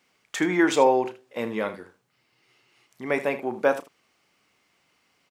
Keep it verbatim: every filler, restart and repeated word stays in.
two years old and younger. You may think, well, Beth,